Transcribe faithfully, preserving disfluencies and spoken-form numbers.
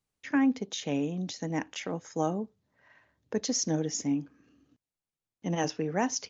trying to change the natural flow, but just noticing. And as we rest